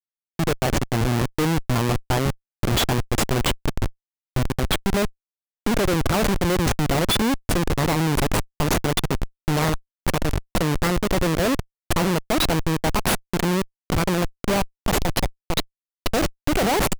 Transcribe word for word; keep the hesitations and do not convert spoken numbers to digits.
Unter den tausend gelegenen Deutschen sind gerade einundsechzig Ausländische Kinder unter dem Grund, also mit Deutschland in der Wachstum, waren wir sehr auf der Tschechischen. Unter was?